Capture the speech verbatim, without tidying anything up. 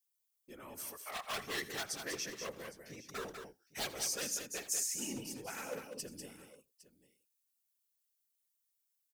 you know, for our, our hearing conservation program, people have a sense that seems loud to me.